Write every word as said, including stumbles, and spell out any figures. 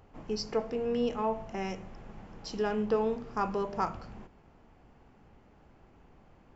is dropping me off at Jelutung Harbour Park.